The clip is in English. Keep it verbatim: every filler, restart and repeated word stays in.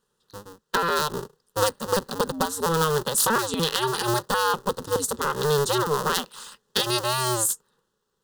um, with, with, with what's going on with the SARS unit and, and with, the, with the police department in general, right? And it is